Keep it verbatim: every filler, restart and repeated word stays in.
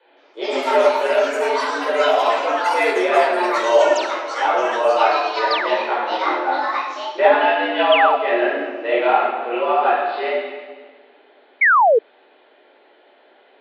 내 하나님 여호와께는 내가 그와 같이